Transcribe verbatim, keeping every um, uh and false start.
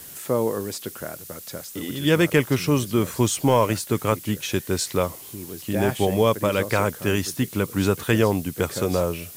Il y avait quelque chose de faussement aristocratique chez Tesla, qui n'est pour moi pas la caractéristique la plus attrayante du personnage.